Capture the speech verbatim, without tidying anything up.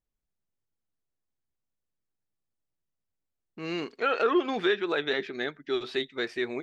Hum, eu, eu não vejo live action mesmo, porque eu sei que vai ser ruim.